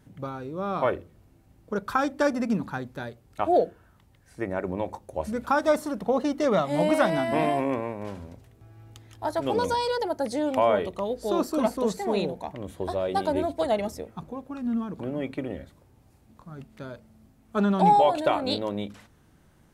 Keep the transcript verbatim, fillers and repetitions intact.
場合は、はい、これ解体でできるの。解体すでにあるものを壊す。で解体するとコーヒーテーブルは木材なんで、あ、じゃあこの材料でまた銃の方とかをこうクラフトしてもいいのか。なんか布っぽいのありますよ。あ、これこれ布あるかな。布いけるんじゃないですか。解体。あ、布に。あ、来た。布に。